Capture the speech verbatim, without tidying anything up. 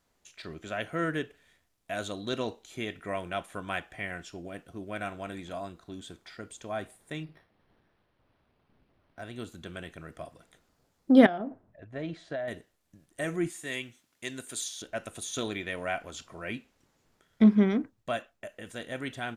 It's true, because I heard it as a little kid growing up from my parents who went who went on one of these all-inclusive trips to I think I think it was the Dominican Republic. Yeah. They said everything in the fac- at the facility they were at was great, Mm-hmm. but if they, every time